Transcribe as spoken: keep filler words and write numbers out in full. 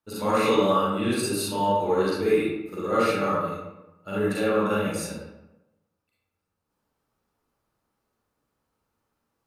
This martial law used his small port as bait for the Russian army under General Bennigsen.